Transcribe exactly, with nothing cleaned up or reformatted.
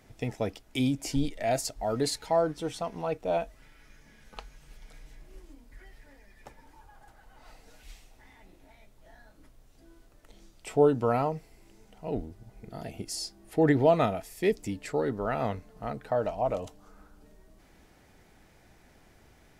I think like A T S artist cards or something like that. Troy Brown. Oh, nice. forty-one out of fifty. Troy Brown on card auto.